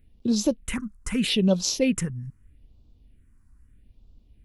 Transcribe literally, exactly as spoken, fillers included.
It is the temptation of Satan.